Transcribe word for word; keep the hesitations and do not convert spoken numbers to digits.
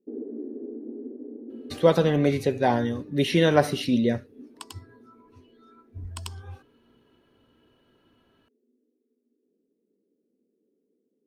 È situata nel Mediterraneo, vicino alla Sicilia.